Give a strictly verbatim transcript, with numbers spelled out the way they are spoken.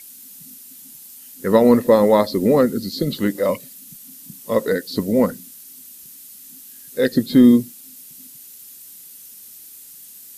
If I want to find y sub one, it's essentially f of x sub one. X sub two